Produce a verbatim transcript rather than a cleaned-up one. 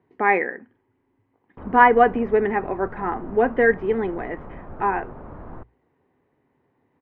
inspired by what these women have overcome, what they're dealing with, uh,